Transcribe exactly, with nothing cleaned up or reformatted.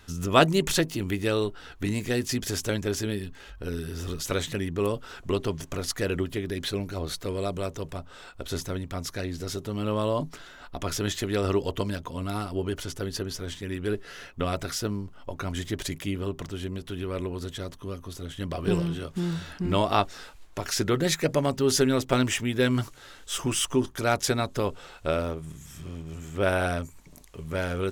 Dva dny předtím viděl vynikající představení, které se mi e, strašně líbilo. Bylo to v pražské Redutě, kde Y hostovala, byla to pa, představení Pánská jízda se to jmenovalo. A pak jsem ještě viděl hru O tom, jak ona, a obě představení se mi strašně líbily. No a tak jsem okamžitě přikývil, protože mě to divadlo od začátku jako strašně bavilo. Mm, že? Mm, mm. No a pak si do dneška pamatuju, jsem měl s panem Šmídem schůzku krátce na to ve, ve